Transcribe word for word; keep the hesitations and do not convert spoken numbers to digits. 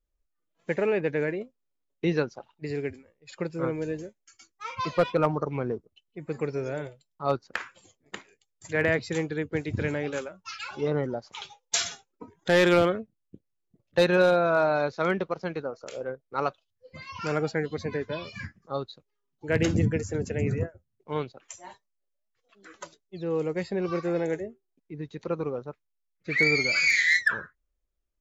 Petrol ಇದೆ ಗಾಡಿ? Diesel sir. Diesel ಗಾಡಿನ ಎಷ್ಟು ಕೊಡ್ತದೆ ಮೈಲೇಜ್? ಇಪ್ಪತ್ತು ಕಿಲೋಮೀಟರ್ ಮೈಲೇಜ್. ಇಪ್ಪತ್ತು ಕೊಡ್ತದ? ಹೌದು ಸರ್. ಗಾಡಿ ಆಕ್ಸಿಡೆಂಟ್ ರಿಪೇಂಟ್ ಈ ತರ ಏನಾಗಿಲ್ಲ? ಏನೂ ಇಲ್ಲ ಸರ್. ಟೈರ್ಗಳು? ಟೈರ್ ಸೆವೆಂಟಿ ಪರ್ಸೆಂಟ್ ಇದಾವೆ ಸರ್. ನಾಲ್ಕು ನಾಲ್ಕು ಸೆವೆಂಟಿ ಪರ್ಸೆಂಟ್ ಆಯ್ತಾ? ಹೌದು ಸರ್. ಗಾಡಿ ಇಂಜಿನ್ ಕಂಡೀಷನ್ ಚೆನ್ನಾಗಿದೆಯಾ? ಹ್ಞೂ ಸರ್. ಇದು ಲೊಕೇಶನ್ ಎಲ್ಲಿ ಬರ್ತದೆ ಗಾಡಿ? ಇದು ಚಿತ್ರದುರ್ಗ ಸರ್. ಚಿತ್ರದುರ್ಗ.